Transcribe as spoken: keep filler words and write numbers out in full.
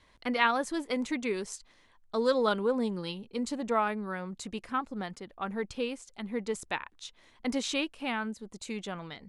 and Alice was introduced, a little unwillingly, into the drawing-room to be complimented on her taste and her dispatch, and to shake hands with the two gentlemen.